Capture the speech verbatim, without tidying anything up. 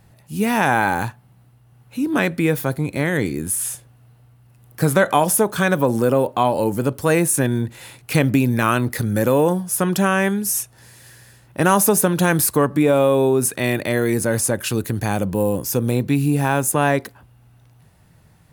Yeah. He might be a fucking Aries. Because they're also kind of a little all over the place and can be non-committal sometimes. And also sometimes Scorpios and Aries are sexually compatible. So maybe he has like